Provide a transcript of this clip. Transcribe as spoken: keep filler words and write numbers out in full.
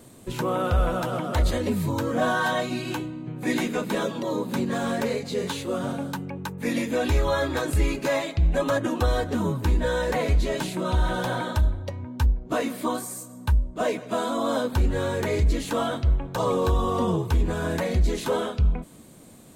Acha nifurahi, vilivyo vyangu vinarejeshwa, vilivyoliwa na nzige na madumadu vinarejeshwa, by force, by power vinarejeshwa, oh vinarejeshwa.